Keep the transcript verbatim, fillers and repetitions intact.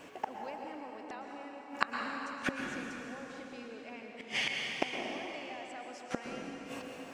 with him or without him, I'm here to praise you, to worship you. And, and one day as I was praying,